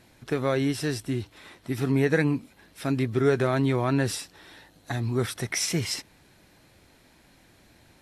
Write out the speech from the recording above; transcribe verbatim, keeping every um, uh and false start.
Terwyl Jesus die, die vermeerdering van die brood daar in Johannes um, hoofstuk ses